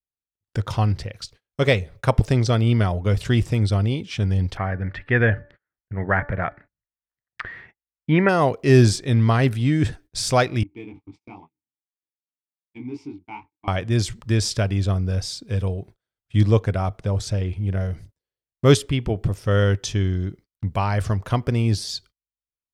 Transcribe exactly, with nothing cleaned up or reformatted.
the context. Okay, a couple things on email. We'll go three things on each and then tie them together and we'll wrap it up. Email is, in my view, slightly better for selling. And this is backed by, there's, there's studies on this. It'll, if you look it up, they'll say, you know, most people prefer to buy from companies